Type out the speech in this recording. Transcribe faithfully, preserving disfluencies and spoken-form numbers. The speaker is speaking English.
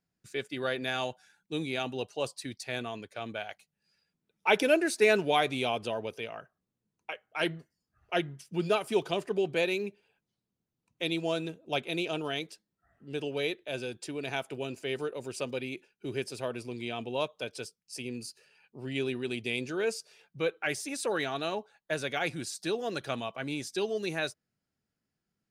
fifty right now. Lungiambula plus two ten on the comeback. I can understand why the odds are what they are. I, I, I would not feel comfortable betting anyone like any unranked middleweight as a two and a half to one favorite over somebody who hits as hard as Lungiambula. That just seems really, really dangerous. But I see Soriano as a guy who's still on the come up. I mean, he still only has